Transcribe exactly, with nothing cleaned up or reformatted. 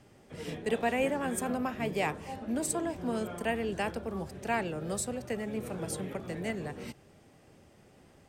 Pero para ir avanzando más allá, no solo es mostrar el dato por mostrarlo, no solo es tener la información por tenerla,